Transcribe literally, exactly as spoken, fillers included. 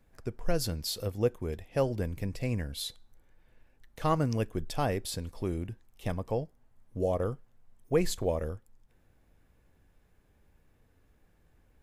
the presence of liquid held in containers. Common liquid types include chemical, water, wastewater,